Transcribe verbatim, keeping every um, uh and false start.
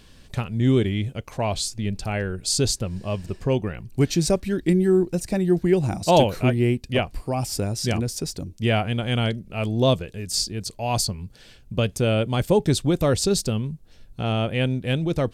continuity across the entire system of the program, which is up your in your that's kind of your wheelhouse oh, to create I, yeah. a process yeah. and a system. Yeah, and and I I love it. It's it's awesome. But uh, my focus with our system uh, and and with our